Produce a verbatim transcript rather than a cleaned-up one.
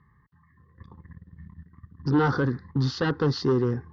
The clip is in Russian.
Знахарь, десятая серия.